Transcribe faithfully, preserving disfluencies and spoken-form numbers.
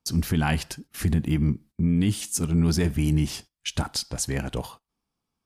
und vielleicht findet eben nichts oder nur sehr wenig statt. Das wäre doch